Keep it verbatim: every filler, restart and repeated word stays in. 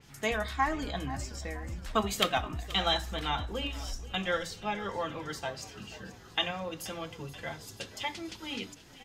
They are highly unnecessary, but we still got them there. And last but not least, under a sweater or an oversized t-shirt. I know it's similar to a dress, but technically it's